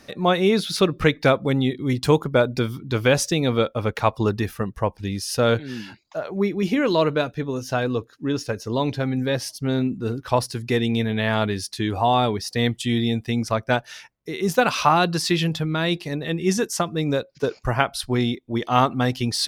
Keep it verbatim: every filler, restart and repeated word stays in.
My ears were sort of pricked up when you we talk about div- divesting of a, of a couple of different properties. So mm. uh, we, we hear a lot about people that say, look, real estate's a long-term investment. The cost of getting in and out is too high with stamp duty and things like that. Is that a hard decision to make? And and is it something that, that perhaps we, we aren't making